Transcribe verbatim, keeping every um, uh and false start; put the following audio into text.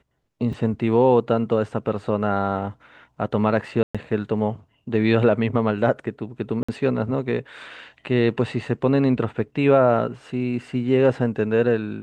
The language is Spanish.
incentivó tanto a esta persona a tomar acciones que él tomó debido a la misma maldad que tú, que tú mencionas, ¿no? Que, que pues si se pone en introspectiva, sí, sí llegas a entender